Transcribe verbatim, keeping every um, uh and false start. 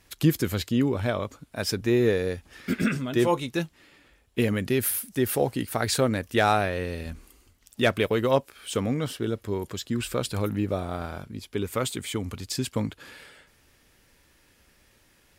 skifte fra Skive og herop. Altså det... Hvordan det, foregik det? Jamen det, det foregik faktisk sådan, at jeg, jeg blev rykket op som ungdomsspiller på, på Skives første hold. Vi, var, vi spillede første division på det tidspunkt.